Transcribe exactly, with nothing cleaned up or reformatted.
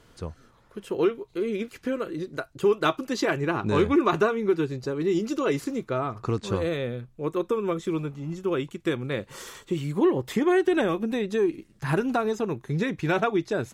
그렇죠. 얼굴 이렇게 표현 좋은 나쁜 뜻이 아니라 네. 얼굴 마담인 거죠, 진짜. 왜냐면 인지도가 있으니까. 그렇죠. 예. 어떤 방식으로는 인지도가 있기 때문에 이걸 어떻게 봐야 되나요? 근데 이제 다른 당에서는 굉장히 비난하고 있지 않습니까?